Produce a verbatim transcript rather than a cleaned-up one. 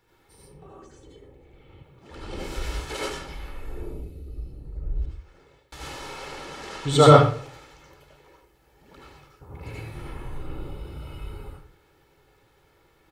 Güzel.